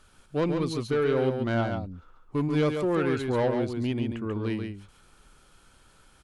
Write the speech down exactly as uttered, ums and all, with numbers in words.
One was a very old man, whom the authorities were always meaning to relieve.